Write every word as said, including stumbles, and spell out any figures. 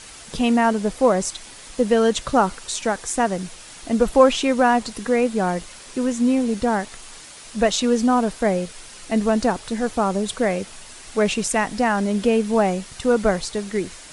came out of the forest, the village clock struck seven, and before she arrived at the graveyard it was nearly dark. But she was not afraid, and went up to her father's grave, where she sat down and gave way to a burst of grief.